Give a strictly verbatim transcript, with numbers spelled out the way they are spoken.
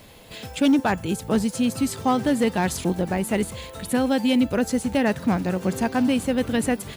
ჩვენი პარტიის პოზიციისთვის ხვალ და ზეგ არ სრულდება. ეს არის გრძელვადიანი პროცესი და რა თქმა უნდა, როგორც აქამდე, ისევე დღესაც